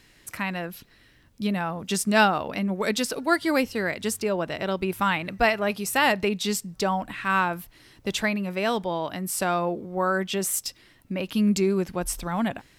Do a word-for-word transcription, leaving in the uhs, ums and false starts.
kind of, you know, just know and w- just work your way through it. Just deal with it. It'll be fine. But like you said, they just don't have the training available. And so we're just making do with what's thrown at us.